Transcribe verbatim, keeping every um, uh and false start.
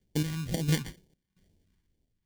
Amen. Amen.